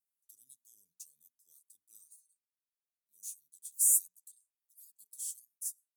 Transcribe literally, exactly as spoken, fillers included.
którymi połączono płaty blachy. Muszą być ich setki albo tysiące.